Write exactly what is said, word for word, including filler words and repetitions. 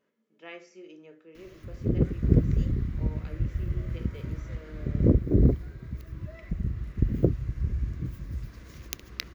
drives you in your career because you life it easy, or are you feeling that there is a